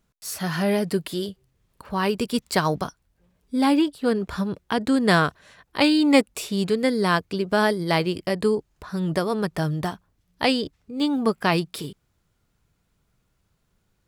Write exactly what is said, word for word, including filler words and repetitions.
ꯁꯍꯔ ꯑꯗꯨꯒꯤ ꯈ꯭ꯋꯥꯏꯗꯒꯤ ꯆꯥꯎꯕ ꯂꯥꯏꯔꯤꯛ ꯌꯣꯟꯐꯝ ꯑꯗꯨꯅ ꯑꯩꯅ ꯊꯤꯗꯨꯅ ꯂꯥꯛꯂꯤꯕ ꯂꯥꯏꯔꯤꯛ ꯑꯗꯨ ꯐꯪꯗꯕ ꯃꯇꯝꯗ ꯑꯩ ꯅꯤꯡꯕ ꯀꯥꯏꯈꯤ ꯫